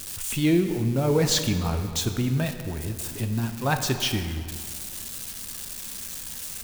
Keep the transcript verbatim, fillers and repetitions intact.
Few or no Eskimo to be met with in that latitude.